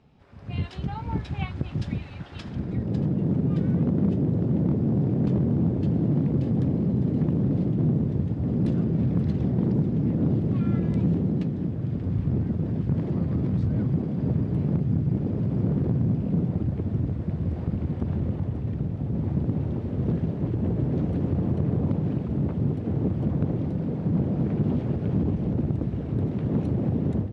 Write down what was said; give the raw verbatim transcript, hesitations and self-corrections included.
Tammy, no more pancakes for you. You